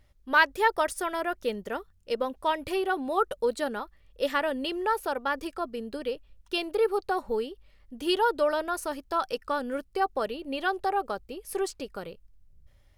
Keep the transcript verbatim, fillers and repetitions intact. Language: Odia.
ମାଧ୍ୟାକର୍ଷଣର କେନ୍ଦ୍ର ଏବଂ କଣ୍ଢେଇର ମୋଟ ଓଜନ ଏହାର ନିମ୍ନ ସର୍ବାଧିକ ବିନ୍ଦୁରେ କେନ୍ଦ୍ରୀଭୂତ ହୋଇ, ଧୀର ଦୋଳନ ସହିତ ଏକ ନୃତ୍ୟ ପରି ନିରନ୍ତର ଗତି ସୃଷ୍ଟି କରେ ।